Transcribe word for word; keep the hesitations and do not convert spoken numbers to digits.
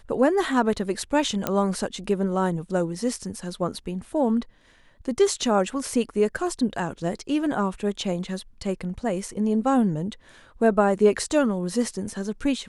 But when the habit of expression along such a given line of low resistance has once been formed, the discharge will seek the accustomed outlet even after a change has taken place in the environment whereby the external resistance has appreciably